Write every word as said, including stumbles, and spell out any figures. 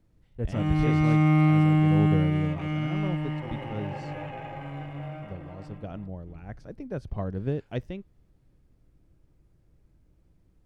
That's not the case. Like, as I get older, I realize, and I don't know if it's because the laws have gotten more lax. I think that's part of it. I think